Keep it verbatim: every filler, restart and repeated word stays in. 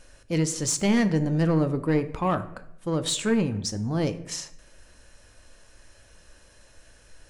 It is to stand in the middle of a great park, full of streams and lakes.